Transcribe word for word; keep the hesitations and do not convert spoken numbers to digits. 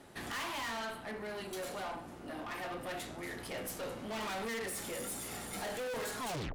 I have a really good, well, no, I have a bunch of weird kids, but one of my weirdest kids adores home.